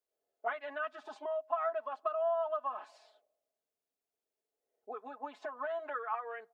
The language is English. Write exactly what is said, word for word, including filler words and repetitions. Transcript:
Right? And not just a small part of us, but all of us. We, we, we surrender our